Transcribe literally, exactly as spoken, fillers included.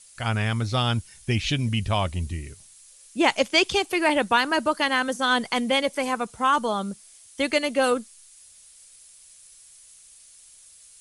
on Amazon, they shouldn't be talking to you. Yeah, if they can't figure out how to buy my book on Amazon, and then if they have a problem, they're going to go